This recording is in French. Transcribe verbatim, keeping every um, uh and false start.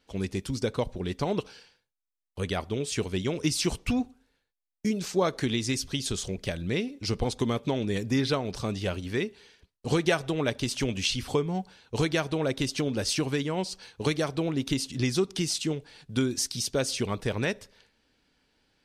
qu'on était tous d'accord pour l'étendre. Regardons, surveillons, et surtout, une fois que les esprits se seront calmés, je pense que maintenant on est déjà en train d'y arriver, regardons la question du chiffrement, regardons la question de la surveillance, regardons les, que- les autres questions de ce qui se passe sur Internet.